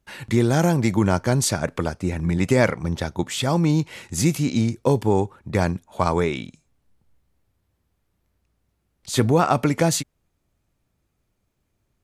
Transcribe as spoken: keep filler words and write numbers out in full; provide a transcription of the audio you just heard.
Dilarang digunakan saat pelatihan militer mencakup Xiaomi, Z T E, Oppo, dan Huawei. Sebuah aplikasi